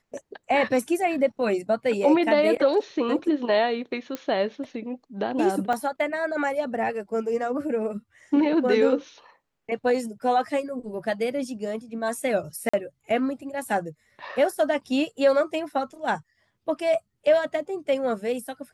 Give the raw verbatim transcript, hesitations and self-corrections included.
É, pesquisa aí depois, bota aí, é Uma ideia cadeia tão ambulante. simples, né? Aí fez sucesso, assim, Isso, danado. passou até na Ana Maria Braga quando inaugurou. Meu Quando Deus. Depois coloca aí no Google, cadeira gigante de Maceió. Sério, é muito engraçado. Eu sou daqui e eu não tenho foto lá. Porque eu até tentei uma vez, só que eu